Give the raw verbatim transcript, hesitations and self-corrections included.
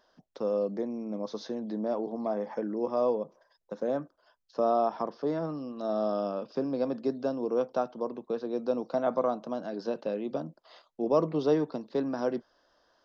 بين مصاصين الدماء وهم هيحلوها و... انت فاهم. فحرفيا آه، فيلم جامد جدا، والرواية بتاعته برضو كويسة جدا، وكان عبارة عن ثمانية أجزاء تقريبا. وبرضو زيه كان فيلم هاري